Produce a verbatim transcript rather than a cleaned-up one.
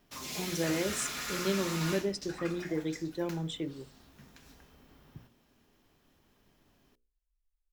González est né dans une modeste famille d'agriculteurs manchegos.